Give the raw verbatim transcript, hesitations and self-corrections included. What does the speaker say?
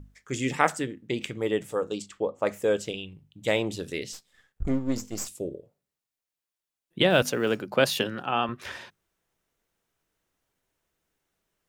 because you'd have to be committed for at least what, like thirteen games of this. Who is this for? Yeah, that's a really good question. Um,